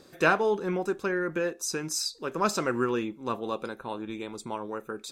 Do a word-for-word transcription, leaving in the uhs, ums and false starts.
Dabbled in multiplayer a bit since, like, the last time I really leveled up in a Call of Duty game was Modern Warfare two.